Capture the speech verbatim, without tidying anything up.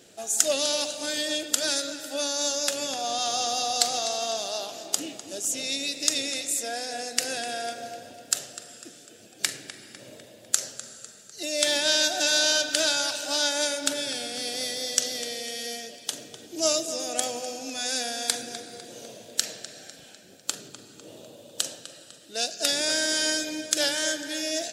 صاحب الفرح يا سيدي سلام يا أبا حميد نظرة ومنى لا